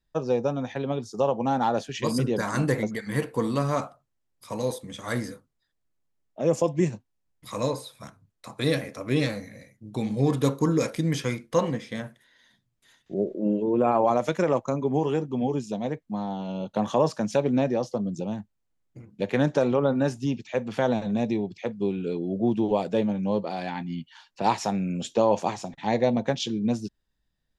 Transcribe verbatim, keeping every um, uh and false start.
زي ده إن أنا أحل مجلس إدارة بناءً على social بُص، media أنت عندك الجماهير كلّها خلاص مش عايزة. أيوه فاض بيها. خلاص، فطبيعي، طبيعي الجمهور ده كلّه أكيد مش هيتطنّش يعني. و و ولع وعلى فكرة لو كان جمهور غير جمهور الزمالك ما كان خلاص كان ساب النادي أصلًا من زمان. إمم. لكن أنت لولا الناس دي بتحب فعلًا النادي وبتحب ال وجوده دايمًا إن هو يبقى يعني في أحسن مستوى وفي أحسن حاجة، ما كانش الناس دي